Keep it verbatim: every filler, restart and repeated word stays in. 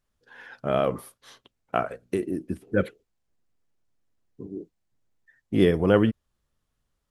Um, I, it, it's def- yeah. Whenever you